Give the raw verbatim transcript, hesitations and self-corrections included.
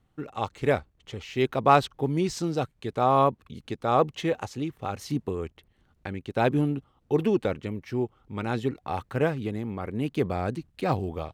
الآخرة چھےٚ شیخ عباس قمی سٕنٛز اکھ کتاب یہِ کتاب چھےٚ اصلی فارسی پٲٹھۍ اَمہِ کتابہِ ہُنٛد اُردوٗ ترجمہٕ چھُ منازل آخرہ یعنے مرنے کے بعد کیا ہوگا؟